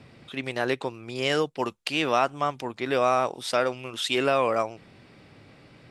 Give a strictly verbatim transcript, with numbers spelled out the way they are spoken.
Criminales con miedo. ¿Por qué Batman? ¿Por qué le va a usar a un murciélago? ¿Verdad? Un-